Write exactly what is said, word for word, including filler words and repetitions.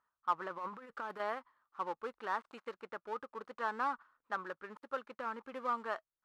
அவளை வம்பிழுக்காத. அவ போய் கிளாஸ் டீச்சர் கிட்ட போட்டு குடுத்துட்டான்னா நம்மள பிரின்சிபல் கிட்ட அனுப்பிடுவாங்க.